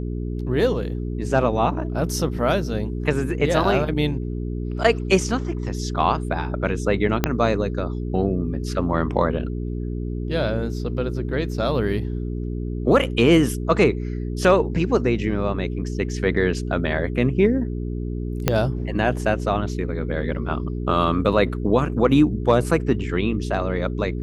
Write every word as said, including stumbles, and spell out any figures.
Really? Is that a lot? That's surprising. Because it's, it's yeah, only... I mean... Like, it's nothing to scoff at, but it's like, you're not going to buy, like, a home. It's somewhere important. Yeah, it's, but it's a great salary. What is... Okay, so people daydream about making six figures American here. Yeah. And that's that's honestly, like, a very good amount. Um, But, like, what what do you... What's, like, the dream salary up, like...